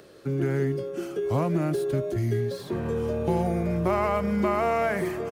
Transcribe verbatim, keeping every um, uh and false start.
A masterpiece. Oh my, my.